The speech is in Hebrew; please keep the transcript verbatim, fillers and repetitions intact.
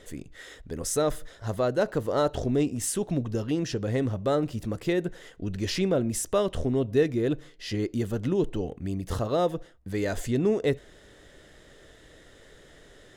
בנוסף, הוועדה קבעה תחומי עיסוק מוגדרים שבהם הבנק יתמקד ודגשים על מספר תכונות דגל שיבדלו אותו ממתחריו ויאפיינו את